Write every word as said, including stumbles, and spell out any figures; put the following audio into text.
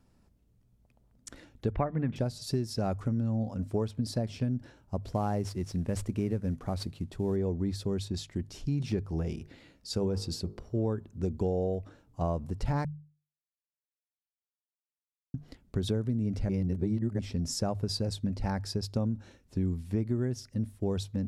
Department of Justice's uh, Criminal Enforcement Section applies its investigative and prosecutorial resources strategically so as to support the goal of the tax, preserving the integrity of the self-assessment tax system through vigorous enforcement